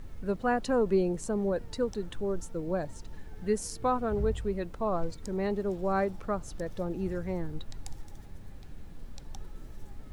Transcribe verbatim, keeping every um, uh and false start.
The plateau being somewhat tilted towards the west, this spot on which we had paused commanded a wide prospect on either hand.